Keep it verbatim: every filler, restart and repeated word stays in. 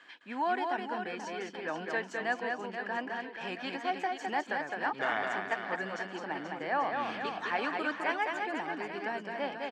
유월에 담근 매실 명절 지나고 보니까 한 백 일이 살짝 지났더라고요. 네. 지금 딱 거르는 시기가 맞는데요. 이 과육으로 장아찌를 만들기도 하는데